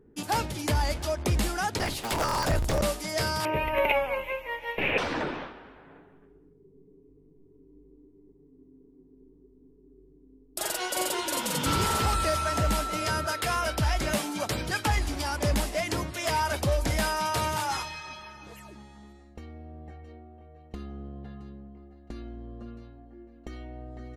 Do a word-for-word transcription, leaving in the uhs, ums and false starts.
कोटी जुड़ा दशहार हो गया। छोटे पिंड मुंडियां दा काल पै जाऊ ते पिंडियां दे मुंडे नूं प्यार हो गया।